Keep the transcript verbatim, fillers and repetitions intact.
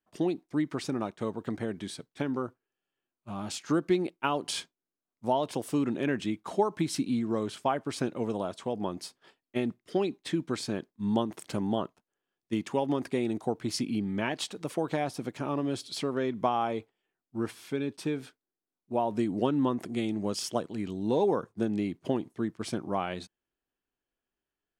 zero point three percent in October compared to September. Uh, stripping out volatile food and energy, core P C E rose five percent over the last twelve months and zero point two percent month to month. The twelve-month gain in core P C E matched the forecast of economists surveyed by Refinitiv, while the one-month gain was slightly lower than the zero point three percent rise.